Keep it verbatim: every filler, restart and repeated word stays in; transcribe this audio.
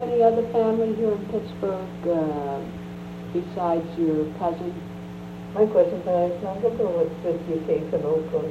Any other family here in Pittsburgh uh, besides your cousin? My question is, I talk about what's the case in Oakland.